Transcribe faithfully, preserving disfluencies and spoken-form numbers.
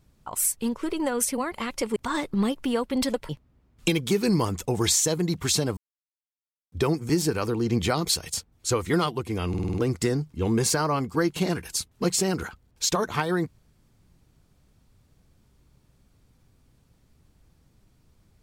including those who aren't actively but might be open to the... In a given month, over seventy percent of don't visit other leading job sites. So if you're not looking on LinkedIn, you'll miss out on great candidates like Sandra. Start hiring...